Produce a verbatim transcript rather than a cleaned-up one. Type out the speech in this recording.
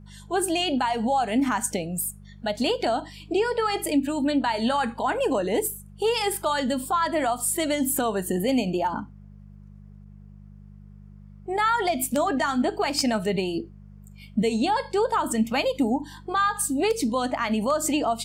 was laid by Warren Hastings. But later, due to its improvement by Lord Cornwallis, he is called the father of civil services in India. Now let's note down the question of the day. The year two thousand twenty-two marks which birth anniversary of